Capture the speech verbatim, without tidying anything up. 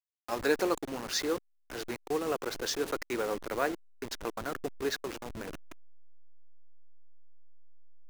El dret a l'acumulació es vincula a la prestació efectiva del treball fins que el menor complisca els nou mesos.